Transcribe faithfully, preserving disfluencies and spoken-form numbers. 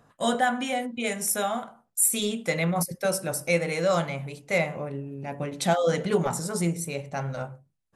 O también pienso, sí, tenemos estos, los edredones, ¿viste? O el acolchado de plumas, eso sí sigue estando.